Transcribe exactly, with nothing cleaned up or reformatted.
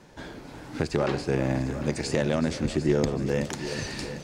Festivales de, de Castilla y León es un sitio donde